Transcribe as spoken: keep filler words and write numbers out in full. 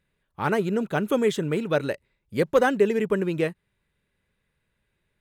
ஆனா இன்னும் confirmation mail வரல. எப்ப தான் டெலிவரி பண்ணுவீங்க?